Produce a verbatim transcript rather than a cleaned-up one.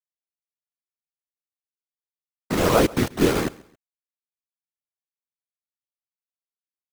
Давай ты первый.